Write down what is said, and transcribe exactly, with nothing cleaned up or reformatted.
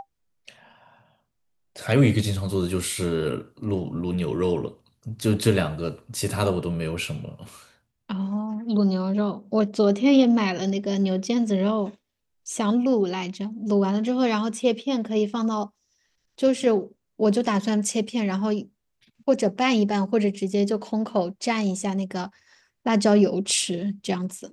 还有一个经常做的就是卤卤牛肉了，就这两个，其他的我都没有什么。哦，卤牛肉，我昨天也买了那个牛腱子肉，想卤来着。卤完了之后，然后切片可以放到，就是我就打算切片，然后或者拌一拌，或者直接就空口蘸一下那个辣椒油吃，这样子。